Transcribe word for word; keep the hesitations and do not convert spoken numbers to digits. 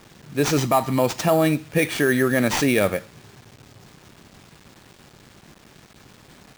This is about the most telling picture you're going to see of it.